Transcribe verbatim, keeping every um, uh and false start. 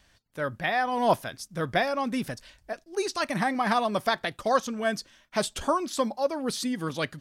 They're bad on offense. They're bad on defense. At least I can hang my hat on the fact that Carson Wentz has turned some other receivers like